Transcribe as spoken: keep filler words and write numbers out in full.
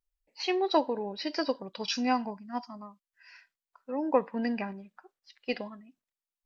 실무적으로, 실제적으로 더 중요한 거긴 하잖아. 그런 걸 보는 게 아닐까 싶기도 하네.